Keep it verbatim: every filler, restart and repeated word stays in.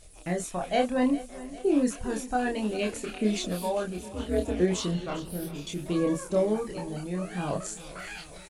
As for Edwin, he was postponing the execution of all his good resolutions until he should be installed in the new house.